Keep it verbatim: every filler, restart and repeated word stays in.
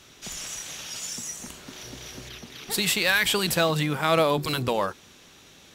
See, she actually tells you how to open a door.